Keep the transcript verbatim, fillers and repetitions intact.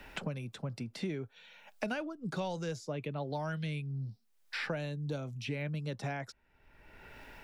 twenty twenty-two. And I wouldn't call this like an alarming trend of jamming attacks.